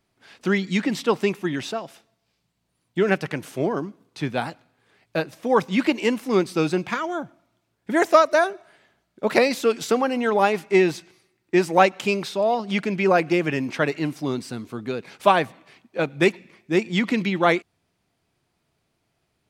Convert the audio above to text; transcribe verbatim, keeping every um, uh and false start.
Three, you can still think for yourself. You don't have to conform to that. Uh, fourth, you can influence those in power. Have you ever thought that? Okay, so someone in your life is, is like King Saul. You can be like David and try to influence them for good. Five, uh, they, they, you can be right